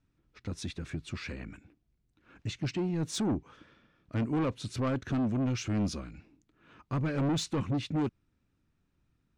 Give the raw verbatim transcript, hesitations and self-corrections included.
statt sich dafür zu schämen. Ich gestehe ja zu, ein Urlaub zu zweit kann wunderschön sein. Aber er muss doch nicht nur